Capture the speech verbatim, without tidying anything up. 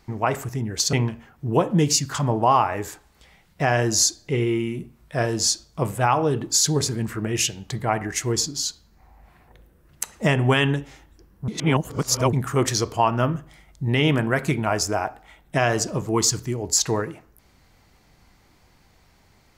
life within yourself. What makes you come alive as a, as a valid source of information to guide your choices. And when, you know, what encroaches upon them, name and recognize that as a voice of the old story.